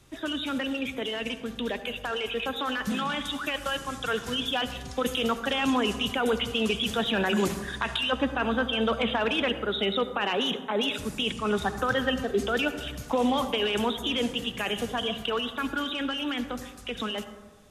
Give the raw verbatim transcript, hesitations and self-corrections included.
resolución del Ministerio de Agricultura que establece esa zona no es sujeto de control judicial porque no crea, modifica o extingue situación alguna. Aquí lo que estamos haciendo es abrir el proceso para ir a discutir con los actores del territorio cómo debemos identificar esas áreas que hoy están produciendo alimentos, que son las